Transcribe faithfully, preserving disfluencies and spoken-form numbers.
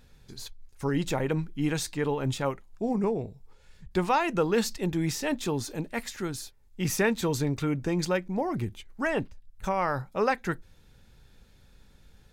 For each item, eat a Skittle and shout, "Oh no!" Divide the list into essentials and extras. Essentials include things like mortgage, rent, car, electric,